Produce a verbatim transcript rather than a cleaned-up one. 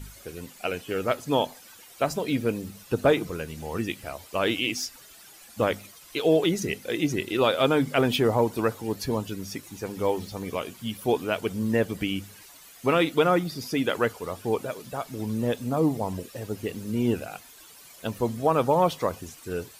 than Alan Shearer. That's not that's not even debatable anymore, is it, Cal? Like it's like, or is it? Is it like I know Alan Shearer holds the record, two hundred sixty-seven goals or something. Like you thought that that would never be. When I when I used to see that record, I thought that that will ne- no one will ever get near that. And for one of our strikers to